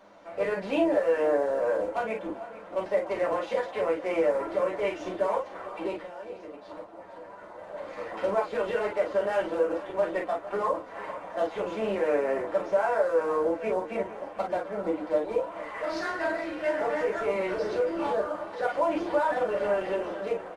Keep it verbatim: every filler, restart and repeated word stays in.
Et le jean, euh, pas du tout. Donc ça a été les recherches qui ont été, euh, qui ont été excitantes. Puis les crânes, c'est excitant. De voir surgir les personnages, euh, parce que moi je n'ai pas de plan, ça surgit euh, comme ça, euh, au fil, au fil, pas de la plume mais du clavier. Donc c'est, c'est, j'apprends l'histoire, je, je, je,